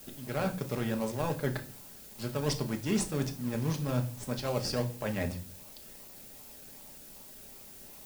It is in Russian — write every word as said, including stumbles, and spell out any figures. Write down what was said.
Игра, которую я назвал как «Для того, чтобы действовать, мне нужно сначала все понять».